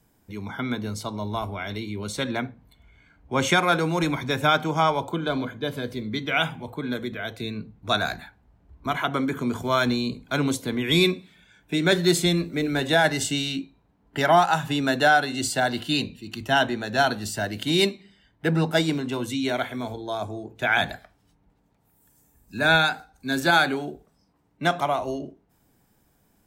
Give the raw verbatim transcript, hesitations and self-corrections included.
محمد صلى الله عليه وسلم، وشر الأمور محدثاتها، وكل محدثة بدعة، وكل بدعة ضلالة. مرحبا بكم إخواني المستمعين في مجلس من مجالس قراءة في مدارج السالكين، في كتاب مدارج السالكين لابن القيم الجوزية رحمه الله تعالى. لا نزال نقرأ